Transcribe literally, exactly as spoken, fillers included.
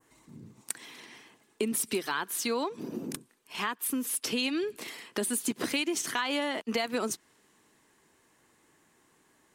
Inspiratio, Herzensthemen. Das ist die Predigtreihe, in der wir uns